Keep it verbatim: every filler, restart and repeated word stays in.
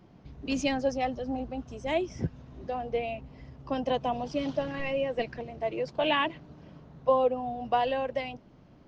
Visión Social dos mil veintiséis, donde contratamos ciento nueve días del calendario escolar por un valor de